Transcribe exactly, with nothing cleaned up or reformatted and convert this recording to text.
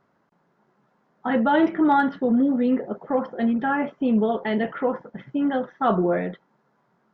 I bind commands for moving across an entire symbol and across a single subword.